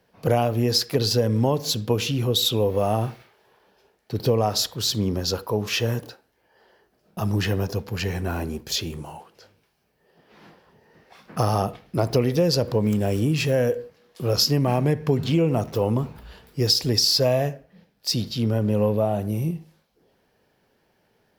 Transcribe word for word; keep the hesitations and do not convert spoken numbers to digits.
Právě skrze moc Božího slova tuto lásku smíme zakoušet a můžeme to požehnání přijmout. A na to lidé zapomínají, že vlastně máme podíl na tom, jestli se cítíme milováni,